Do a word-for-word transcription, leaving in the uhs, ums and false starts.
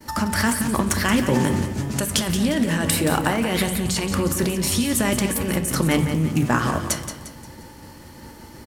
Kontrasten und Reibungen. Das Klavier gehört für Olga Resnitschenko zu den vielseitigsten Instrumenten überhaupt.